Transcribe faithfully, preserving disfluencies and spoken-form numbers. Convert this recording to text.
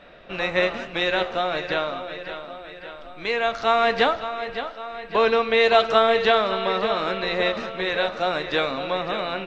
है मेरा ख्वाजा, मेरा ख्वाजा, बोलो मेरा ख्वाजा महान है, मेरा ख्वाजा महान।